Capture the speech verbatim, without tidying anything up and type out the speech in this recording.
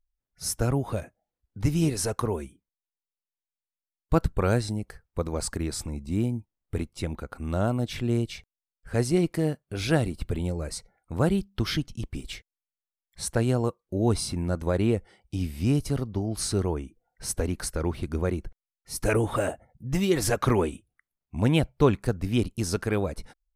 «Старуха, дверь закрой!» Под праздник, под воскресный день, пред тем, как на ночь лечь, хозяйка жарить принялась, варить, тушить и печь. Стояла осень на дворе, и ветер дул сырой. Старик старухе говорит: «Старуха, дверь закрой!» «Мне только дверь и закрывать.